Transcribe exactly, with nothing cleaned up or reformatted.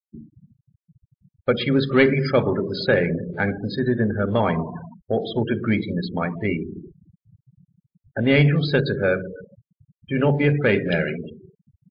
But she was greatly troubled at the saying, and considered in her mind what sort of greeting this might be. And the angel said to her, Do not be afraid, Mary,